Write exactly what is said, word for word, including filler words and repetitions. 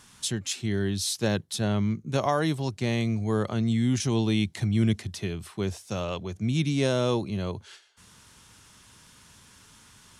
Research here is that um, the Our Evil Gang were unusually communicative with uh, with media, you know,